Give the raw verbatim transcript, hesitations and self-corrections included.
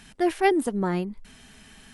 They're friends of mine.